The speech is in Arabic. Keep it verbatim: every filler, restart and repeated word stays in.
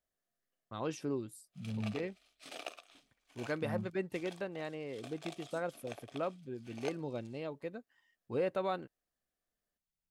معهوش فلوس. جميل. اوكي. وكان بيحب تمام. بنت جدا، يعني البنت دي بتشتغل في في كلاب بالليل، مغنيه وكده. وهي طبعا